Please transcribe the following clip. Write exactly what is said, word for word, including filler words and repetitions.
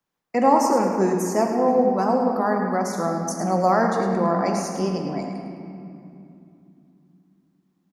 It also includes several well-regarded restaurants and a large indoor ice skating rink.